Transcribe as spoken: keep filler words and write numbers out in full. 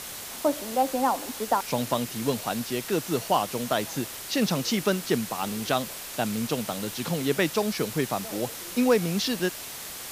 或许应该先让我们知道。双方提问环节各自话中带刺，现场气氛剑拔弩张。但民众党的指控也被中选会反驳，因为民视的